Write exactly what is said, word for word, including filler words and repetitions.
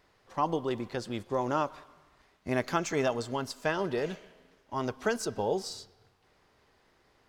Probably because we've grown up in a country that was once founded on the principles